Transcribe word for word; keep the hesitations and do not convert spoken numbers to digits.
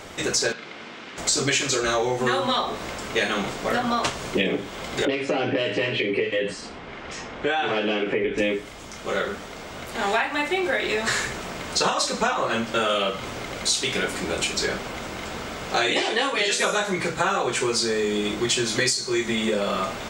That's it. Submissions are now over. No mo. Yeah, no mo. Whatever. No mo. Yeah. yeah. Next time, pay attention, kids. Yeah. You might not have fingered too. Whatever. I'll wag my finger at you. So how's Kapow? And uh, speaking of conventions, yeah. I, yeah, no, we just got back from Kapow, which was a, which is basically the. Uh,